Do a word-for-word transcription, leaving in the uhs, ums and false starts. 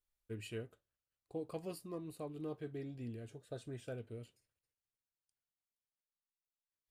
Böyle bir şey yok. Ko- kafasından mı sallıyor ne yapıyor belli değil ya. Çok saçma işler yapıyorlar.